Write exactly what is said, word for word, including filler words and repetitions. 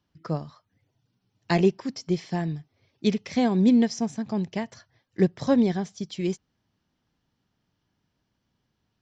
corps. À l'écoute des femmes, il crée en mille neuf cent cinquante-quatre le premier institut